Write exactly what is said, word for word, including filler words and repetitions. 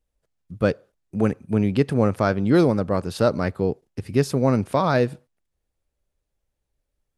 But when when you get to one and five, and you're the one that brought this up, Michael, if he gets to one and five,